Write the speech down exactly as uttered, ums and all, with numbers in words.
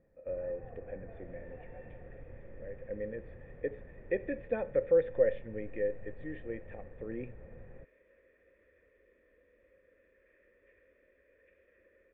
of dependency management, right? I mean, it's it's if it's not the first question we get, it's usually top three.